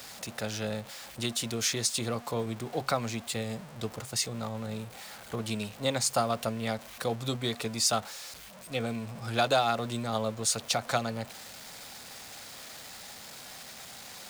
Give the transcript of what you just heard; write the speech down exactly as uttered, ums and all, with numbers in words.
týka, že deti do šiestich rokov idú okamžite do profesionálnej rodiny. Nenastáva tam nejaké obdobie, kedy sa, neviem, hľadá rodina, alebo sa čaká na nejaké...